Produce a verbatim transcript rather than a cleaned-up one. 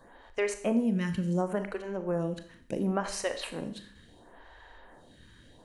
There is any amount of love and good in the world, but you must search for it.